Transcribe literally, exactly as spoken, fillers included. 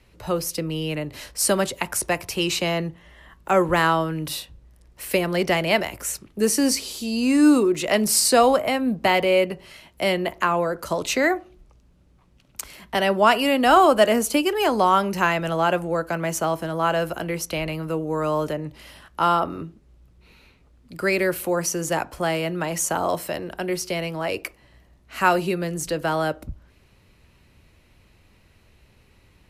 supposed to mean, and so much expectation around family dynamics. This is huge and so embedded in our culture. And I want you to know that it has taken me a long time and a lot of work on myself and a lot of understanding of the world and um, greater forces at play in myself and understanding like how humans develop